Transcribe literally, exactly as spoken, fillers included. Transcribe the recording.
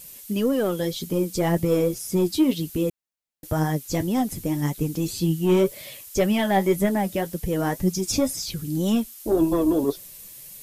New York 了是点加别设计里边把怎么样子点啦点这些月怎么样啦的在那叫做陪娃投资七十九年。嗯嗯嗯。